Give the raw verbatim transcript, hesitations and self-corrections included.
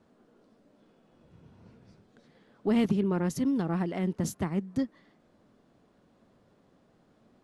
وهذه المراسم نراها الآن تستعد